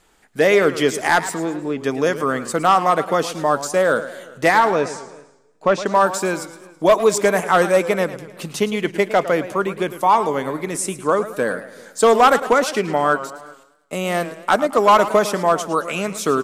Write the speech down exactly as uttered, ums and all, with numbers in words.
They are just absolutely delivering. So not a lot of question marks there. Dallas, question mark says, what was going to, are they going to continue to pick up a pretty good following? Are we going to see growth there? So a lot of question marks, and I think a lot of question marks were answered